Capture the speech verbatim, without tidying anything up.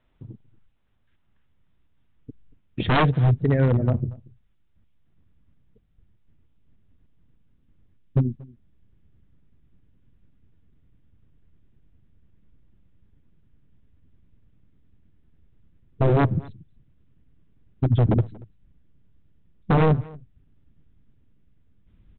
مش عارف انت فهمتني قوي ولا لا. بالظبط. بالظبط. اه.